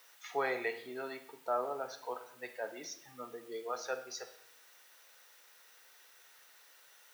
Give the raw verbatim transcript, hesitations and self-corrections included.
Fue elegido diputado a las Cortes de Cádiz, en donde llegó a ser vicepresidente.